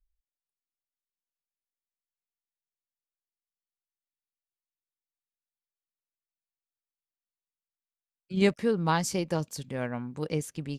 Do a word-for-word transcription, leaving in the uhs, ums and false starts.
Yapıyordum. Ben şeyi de hatırlıyorum. Bu eski bilgisayarlarda